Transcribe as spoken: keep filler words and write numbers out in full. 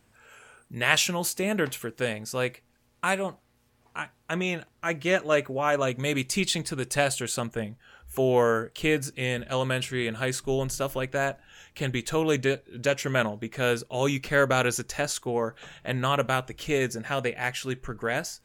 national standards for things. Like, I don't, I, I mean, I get like why, like maybe teaching to the test or something for kids in elementary and high school and stuff like that can be totally de- detrimental because all you care about is a test score and not about the kids and how they actually progress.